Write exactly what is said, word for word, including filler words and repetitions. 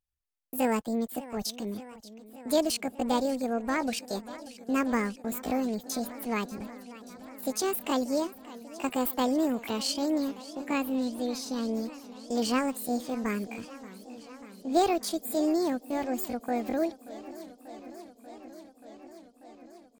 золотыми цепочками. Дедушка подарил его бабушке на бал, устроенный в честь свадьбы. Сейчас колье, как и остальные украшения, указанные в завещании, лежало в сейфе банка. Вера чуть сильнее уперлась рукой в руль